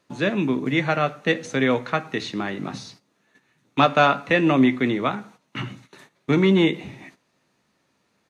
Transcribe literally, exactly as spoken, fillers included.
全部売り払ってそれを買ってしまいます。また天の御国は海に